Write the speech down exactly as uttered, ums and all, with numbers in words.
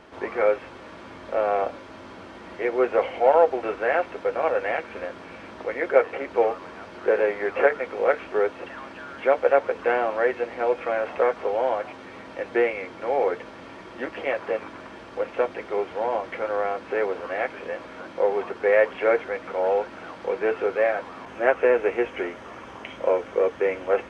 because uh, it was a horrible disaster, but not an accident. When you got people that are your technical experts jumping up and down, raising hell, trying to stop the launch, and being ignored, you can't then, when something goes wrong, turn around and say it was an accident, or it was a bad judgment call, or this or that. And that has a history of uh, being less